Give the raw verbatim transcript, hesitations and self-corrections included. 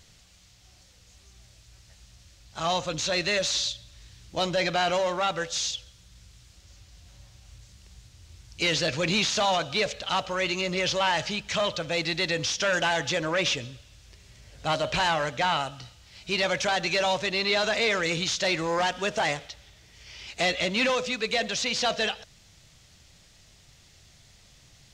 I often say this, one thing about Oral Roberts is that when he saw a gift operating in his life, he cultivated it and stirred our generation by the power of God. He never tried to get off in any other area. He stayed right with that. And, and you know, if you begin to see something